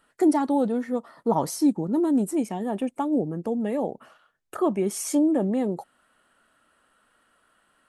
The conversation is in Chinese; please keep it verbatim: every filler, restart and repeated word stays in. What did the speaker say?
更加多的就是说老戏骨。那么你自己想想，就是当我们都没有特别新的面孔。